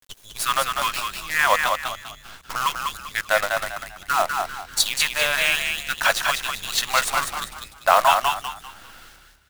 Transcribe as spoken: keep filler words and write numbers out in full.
여기서는 그 희의 어떤 블록겠다는 얘기가 지지들이 가지고 있는 힘을 서로 나눠